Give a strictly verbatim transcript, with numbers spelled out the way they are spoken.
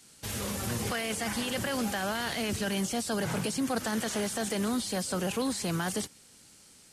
Pues aquí le preguntaba eh, Florencia sobre por qué es importante hacer estas denuncias sobre Rusia, más después